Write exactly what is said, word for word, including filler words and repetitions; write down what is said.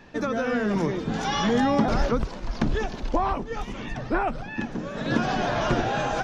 الموت.